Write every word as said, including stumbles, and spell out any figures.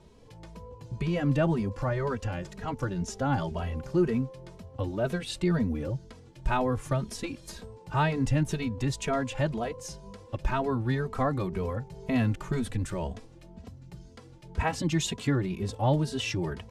B M W prioritized comfort and style by including a leather steering wheel, power front seats, high-intensity discharge headlights, a power rear cargo door, and cruise control. Passenger security is always assured